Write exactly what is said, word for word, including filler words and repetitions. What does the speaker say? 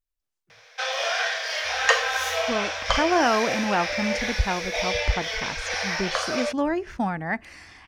Well, hello and welcome to the Pelvic Health Podcast. This is Lori Forner,